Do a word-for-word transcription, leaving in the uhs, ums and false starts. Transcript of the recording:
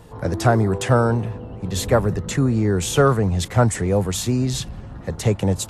By the time he returned, he discovered that two years serving his country overseas had taken its